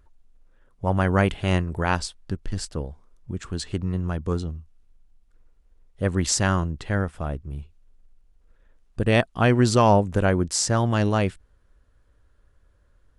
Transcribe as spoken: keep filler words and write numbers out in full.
while my right hand grasped the pistol which was hidden in my bosom. Every sound terrified me, but I resolved that I would sell my life